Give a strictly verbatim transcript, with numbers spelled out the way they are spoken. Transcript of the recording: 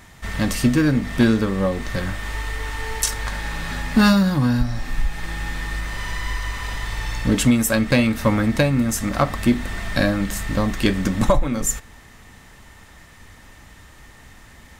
And he didn't build a road there. Ah, well. Which means I'm paying for maintenance and upkeep and don't get the bonus.